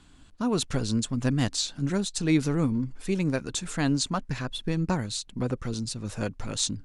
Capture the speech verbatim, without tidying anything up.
I was present when they met, and rose to leave the room, feeling that the two friends might perhaps be embarrassed by the presence of a third person.